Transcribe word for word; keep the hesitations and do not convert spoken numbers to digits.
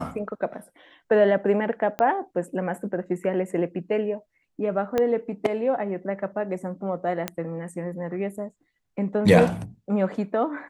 cinco capas. Pero la primera capa, pues la más superficial es el epitelio. Y abajo del epitelio hay otra capa que son como todas las terminaciones nerviosas. Entonces, yeah. mi ojito